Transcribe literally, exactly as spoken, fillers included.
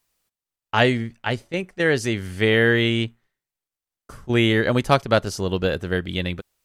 I I think there is a very clear, and we talked about this a little bit at the very beginning, but